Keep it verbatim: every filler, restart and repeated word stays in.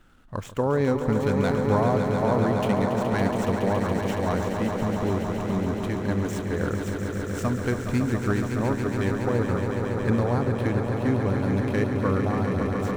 Our story opens in that broad, far-reaching expanse of water which lies deep and blue between the two hemispheres, some fifteen degrees north of the equator, in the latitude of Cuba and the Cape Verde Islands.